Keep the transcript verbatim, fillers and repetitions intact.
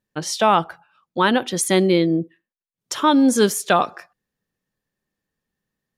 a stock, why not just send in tons of stock?